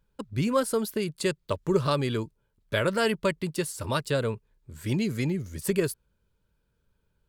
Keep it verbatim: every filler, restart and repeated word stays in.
బీమా సంస్థ ఇచ్చే తప్పుడు హామీలు, పెడదారి పట్టించే సమాచారం విని విని విసుగేస్తోంది.